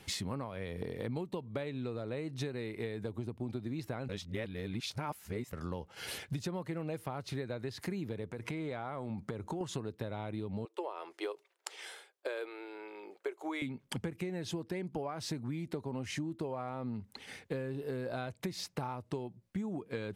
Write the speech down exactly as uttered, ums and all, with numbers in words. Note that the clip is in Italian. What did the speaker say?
No, è, è molto bello da leggere eh, da questo punto di vista, anzi diciamo che non è facile da descrivere perché ha un percorso letterario molto ampio. Um, per cui perché nel suo tempo ha seguito, conosciuto, ha, eh, ha testato più eh,